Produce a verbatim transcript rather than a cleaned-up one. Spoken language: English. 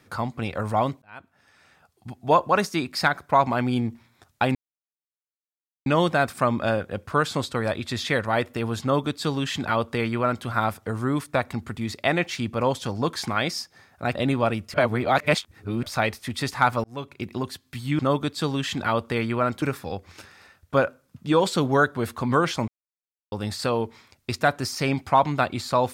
company around that. What what is the exact problem? I mean, I know that from a, a personal story that you just shared, right? There was no good solution out there. You wanted to have a roof that can produce energy, but also looks nice. Like anybody website to just have a look. It looks beautiful. No good solution out there. You want it beautiful. But you also work with commercial buildings. So is that the same problem that you solve